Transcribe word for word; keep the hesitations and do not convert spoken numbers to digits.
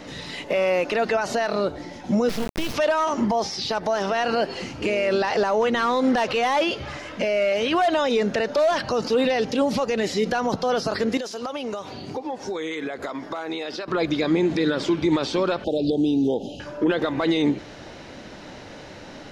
Eh, creo que va a ser muy fructífero, vos ya podés ver que la, la buena onda que hay, eh, y bueno, y entre todas construir el triunfo que necesitamos todos los argentinos el domingo. ¿Cómo fue la campaña ya prácticamente en las últimas horas para el domingo? Una campaña